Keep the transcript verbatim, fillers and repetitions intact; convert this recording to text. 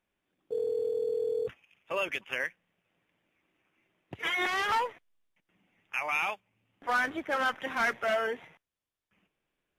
Hello, good sir. Hello? Hello? Why don't you come up to Harpo's?